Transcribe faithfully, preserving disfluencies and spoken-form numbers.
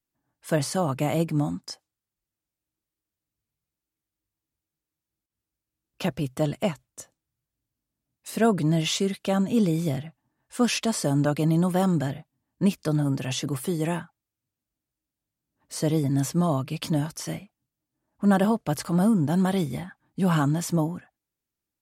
För Saga Egmont. Kapitel ett. Frognerkyrkan i Lier, första söndagen i november nittonhundratjugofyra. Sörines mage knöt sig. Hon hade hoppats komma undan Marie, Johannes mor.